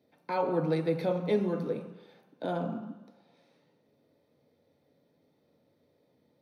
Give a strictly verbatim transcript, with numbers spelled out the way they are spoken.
outwardly, they come inwardly. Um,